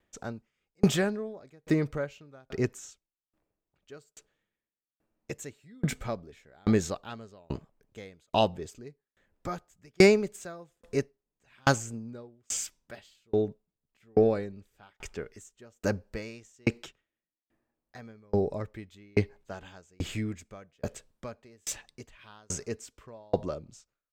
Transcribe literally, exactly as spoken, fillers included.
And in general, I get the impression that it's just, it's a huge publisher, Amazon, Amazon Games, obviously. But the game itself, it has no special draw-in factor. It's just a basic MMORPG that has a huge budget, but it's, it has its problems.